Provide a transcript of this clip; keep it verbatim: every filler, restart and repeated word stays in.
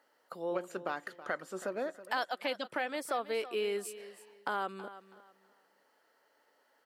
called? What's the back premises of it? Uh, okay, the premise of it is um,